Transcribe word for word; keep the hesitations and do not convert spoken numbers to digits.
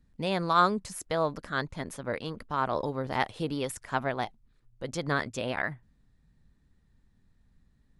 Nan longed to spill the contents of her ink bottle over that hideous coverlet, but did not dare.